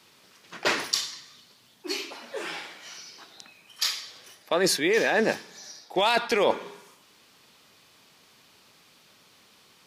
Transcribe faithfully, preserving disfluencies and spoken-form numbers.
Podem subir, anda. Quatro.